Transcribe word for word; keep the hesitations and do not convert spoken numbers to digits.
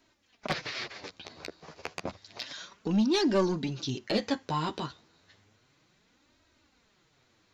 У меня, голубенький, это папа.